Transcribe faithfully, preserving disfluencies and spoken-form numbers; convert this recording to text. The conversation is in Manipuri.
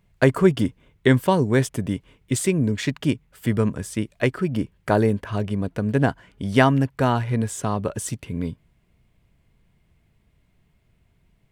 ꯑꯩꯈꯣꯏꯒꯤ ꯏꯝꯐꯥꯜ ꯋꯦꯁꯇꯗꯤ ꯏꯁꯤꯡ-ꯅꯨꯡꯁꯤꯠꯀꯤ ꯐꯤꯚꯝ ꯑꯁꯤ ꯑꯩꯈꯣꯏꯒꯤ ꯀꯥꯂꯦꯟ ꯊꯥꯒꯤ ꯃꯇꯝꯗꯅ ꯌꯥꯝꯅ ꯀꯥ ꯍꯦꯟꯅ ꯁꯥꯕ ꯑꯁꯤ ꯊꯦꯡꯅꯩ꯫